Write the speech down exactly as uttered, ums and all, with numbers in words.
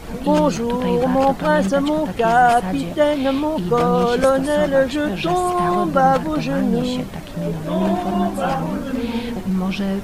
Bonjour mon prince, mon capitaine, mon colonel, je tombe à vos genoux.